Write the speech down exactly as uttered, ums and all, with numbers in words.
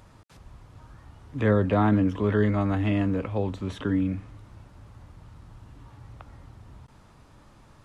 There are diamonds glittering on the hand that holds the screen.